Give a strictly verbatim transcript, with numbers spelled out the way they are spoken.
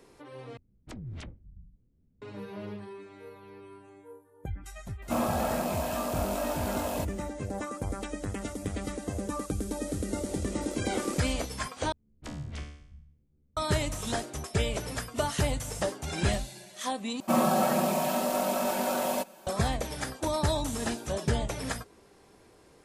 حبيبي وعمري فداك